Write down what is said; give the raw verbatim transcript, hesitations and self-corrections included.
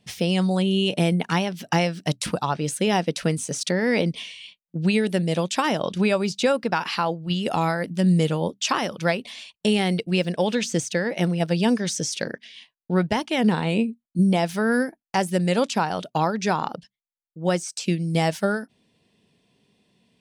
family. And I have, I have a, tw- obviously I have a twin sister, and we're the middle child. We always joke about how we are the middle child, right? And we have an older sister and we have a younger sister. Rebecca and I never, as the middle child, our job was to never